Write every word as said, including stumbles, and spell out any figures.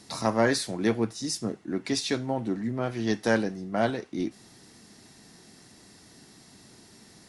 travail sont l'érotisme, le questionnement de l'humain végétal-animal et